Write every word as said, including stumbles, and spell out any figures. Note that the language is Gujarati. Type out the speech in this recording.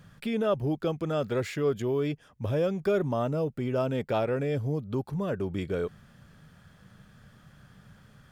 ટર્કીના ભૂકંપના દૃશ્યો જોઈ ભયંકર માનવ પીડાને કારણે હું દુઃખમાં ડૂબી ગયો.